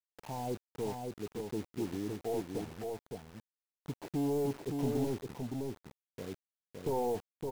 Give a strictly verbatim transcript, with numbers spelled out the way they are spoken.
tied tied with associated or to create a combination. A combination. Right? So, so